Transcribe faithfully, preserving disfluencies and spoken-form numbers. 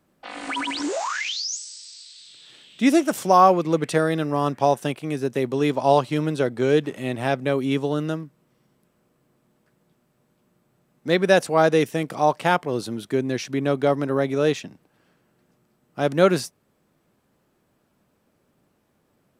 Do you think the flaw with libertarian and Ron Paul thinking is that they believe all humans are good and have no evil in them? Maybe that's why they think all capitalism is good and there should be no government or regulation. I have noticed